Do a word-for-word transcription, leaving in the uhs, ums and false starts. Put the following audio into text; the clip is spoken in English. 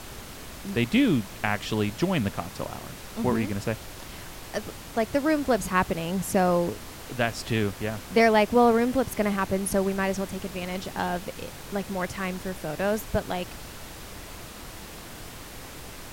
they do actually join the cocktail hour. Mm-hmm. What were you going to say? Uh, like the room flip's happening, so that's too, yeah. They're like, well, a room flip's going to happen, so we might as well take advantage of it, like more time for photos. But like,